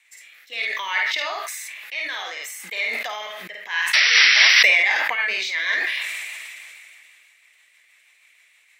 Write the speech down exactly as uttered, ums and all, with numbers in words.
Can artichokes and olives. Then top the pasta with more feta, parmesan,